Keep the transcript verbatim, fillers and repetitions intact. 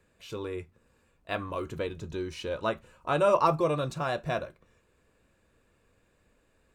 actually am motivated to do shit. Like, I know I've got an entire paddock.